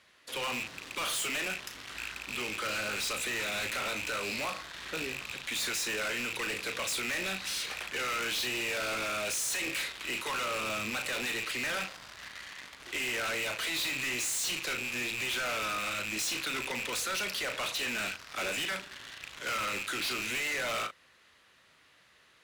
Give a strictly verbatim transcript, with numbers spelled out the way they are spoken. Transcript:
Par semaine, donc euh, ça fait euh, quarante au mois, puisque c'est euh, une collecte par semaine. Euh, j'ai euh, cinq écoles euh, maternelles et primaires. Et, euh, et après j'ai des sites, des, déjà euh, des sites de compostage qui appartiennent à la ville, euh, que je vais... Euh,